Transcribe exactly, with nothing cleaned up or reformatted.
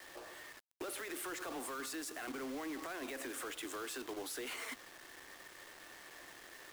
Let's read the first couple verses, and I'm going to warn you, you're probably going to get through the first two verses, but we'll see.